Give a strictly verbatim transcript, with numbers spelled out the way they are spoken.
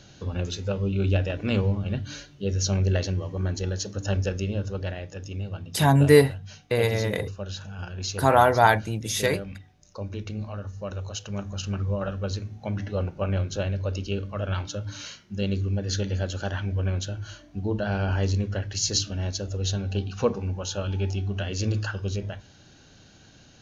भनेपछि त अब यो यातायात नै हो हैन यातायात सम्बन्धी लाइसेन्स भएको मान्छेलाई चाहिँ प्राथमिकता दिने अथवा ग्राह्यता दिने भन्ने completing order for the customer कस्टमरको अर्डरको चाहिँ कम्प्लिट गर्नुपर्ने हुन्छ हैन कति के अर्डर आउँछ दैनिक रूपमा त्यसको लेखाजोखा राख्नुपर्ने हुन्छ गुड हाइजिनिक प्र्याक्टिसेस भनेको छ तपाईसँग केही इफोर्ट हुनुपर्छ अलिकति गुड हाइजिनिक खालको चाहिँ